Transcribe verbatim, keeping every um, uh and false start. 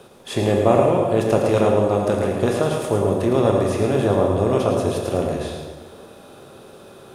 Sin embargo, esta tierra abundante en riquezas fue motivo de ambiciones y abandonos ancestrales.